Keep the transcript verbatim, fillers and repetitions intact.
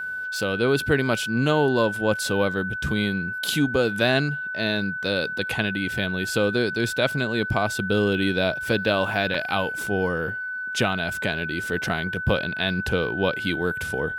So there was pretty much no love whatsoever between Cuba then and the, the Kennedy family. So there, there's definitely a possibility that Fidel had it out for John F. Kennedy for trying to put an end to what he worked for.